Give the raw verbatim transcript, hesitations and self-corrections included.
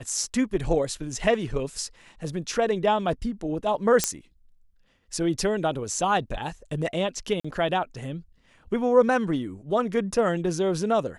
That stupid horse with his heavy hoofs has been treading down my people without mercy." So he turned onto a side path, and the ant king cried out to him, "We will remember you. One good turn deserves another."